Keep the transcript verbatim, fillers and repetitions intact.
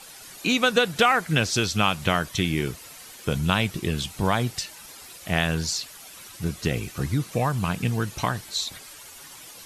Even the darkness is not dark to you. The night is bright as the day, for you form my inward parts.